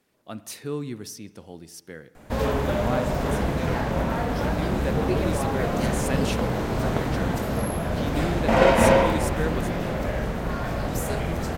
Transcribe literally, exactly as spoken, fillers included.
until you receive the Holy Spirit. The Holy Spirit was essential for your journey. He knew that the Holy Spirit was